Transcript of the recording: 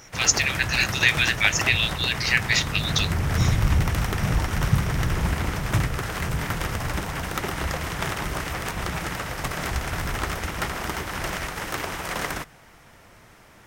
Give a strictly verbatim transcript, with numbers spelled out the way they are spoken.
ফার্স্টে উঠে তারা তো দেখবে যে ভার্সিটি লোকগুলোর টি-শার্ট বেশ ভালো চলে।